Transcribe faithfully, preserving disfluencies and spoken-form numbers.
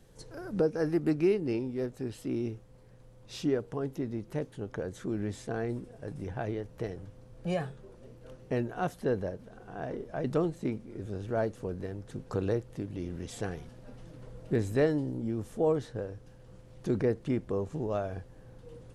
But at the beginning, you have to see, she appointed the technocrats who resigned at the higher ten. Yeah. And after that, I, I don't think it was right for them to collectively resign. Because then you force her to get people who are